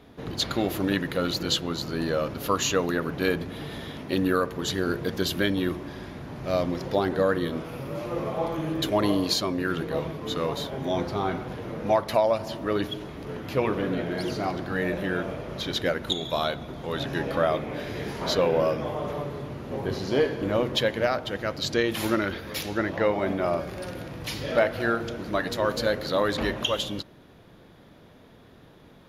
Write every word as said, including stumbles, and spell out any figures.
It's cool for me because this was the uh, the first show we ever did in Europe, was here at this venue um, with Blind Guardian twenty some years ago. So it's a long time. Mark Talla, it's really killer venue, man. It sounds great in here. It's just got a cool vibe. Always a good crowd. So uh, this is it. You know, check it out. Check out the stage. We're gonna we're gonna go and uh, back here with my guitar tech, because I always get questions.